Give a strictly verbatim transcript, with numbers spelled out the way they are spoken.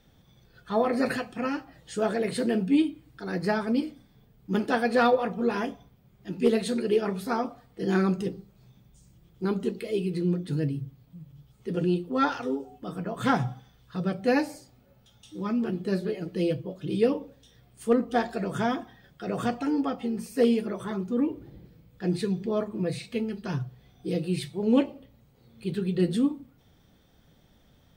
Awar zarkat pra suak election M P kala jak ni mentaka jauh ar pulai M P election kadi ar pusau tengah ngamtip ngamtip ke igi jeng jeng kadi tebangi kwa aru bakadok ha habates one bantes ba yang taya pok liyo full pack kadok ha kadok ha tang ba pin sei kadok hang turu kan sempor masih tengta ya gis pungut kitu kidaju